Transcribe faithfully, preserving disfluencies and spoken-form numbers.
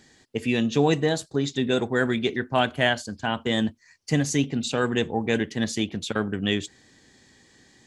If you enjoyed this, please do go to wherever you get your podcasts and type in Tennessee Conservative or go to Tennessee Conservative News.